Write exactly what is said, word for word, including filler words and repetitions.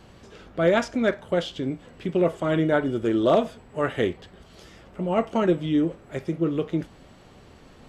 By asking that question, people are finding out either they love or hate. From our point of view, I think we're looking